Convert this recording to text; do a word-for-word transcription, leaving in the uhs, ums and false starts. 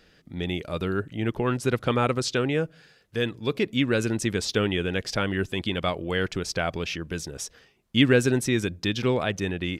many other unicorns that have come out of Estonia, then look at eResidency of Estonia the next time you're thinking about where to establish your business. eResidency is a digital identity